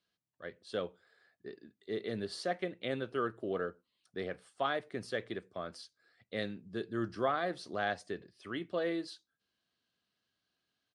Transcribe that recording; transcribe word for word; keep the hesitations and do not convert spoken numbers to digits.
right? So in the second and the third quarter, they had five consecutive punts, and the, their drives lasted three plays,